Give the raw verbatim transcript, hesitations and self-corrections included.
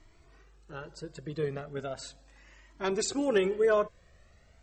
uh, to, to be doing that with us. And this morning we are